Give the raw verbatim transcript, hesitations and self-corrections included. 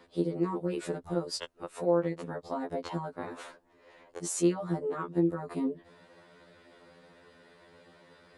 He did not wait for the post, but forwarded the reply by telegraph. The seal had not been broken.